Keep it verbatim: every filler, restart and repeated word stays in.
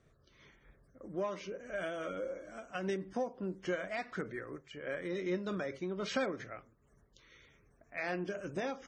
was uh, an important uh, attribute uh, in the making of a soldier. And therefore